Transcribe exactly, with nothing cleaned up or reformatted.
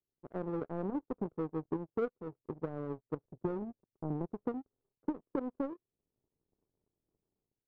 Emily Amos, the composer's been showcased as well as Doctor Jones, Anne Nicholson, Kate Sinclair,